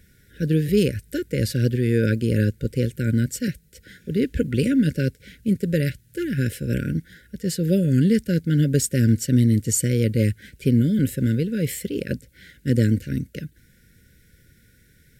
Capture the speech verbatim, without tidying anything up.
Hade du vetat det så hade du ju agerat på ett helt annat sätt. Och det är problemet att vi inte berättar det här för varandra. Att det är så vanligt att man har bestämt sig men inte säger det till någon för man vill vara i fred med den tanken.